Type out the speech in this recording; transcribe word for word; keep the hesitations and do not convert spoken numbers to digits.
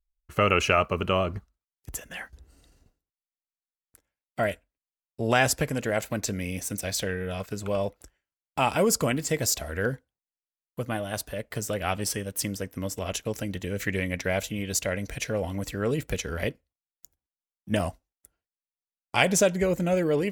Photoshop of a dog. It's in there. All right. Last pick in the draft went to me since I started it off as well. Uh, I was going to take a starter with my last pick because, like, obviously that seems like the most logical thing to do. If you're doing a draft, you need a starting pitcher along with your relief pitcher, right? No. I decided to go with another reliever